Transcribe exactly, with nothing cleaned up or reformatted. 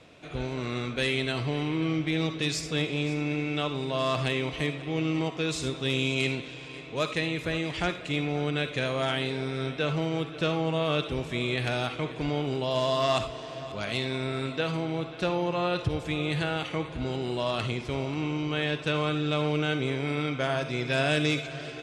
بينهم بالقسط إن الله يحب المقسطين وكيف يحكمونك وعندهم التوراة فيها حكم الله وعندهم التوراة فيها حكم الله ثم يتولون من بعد ذلك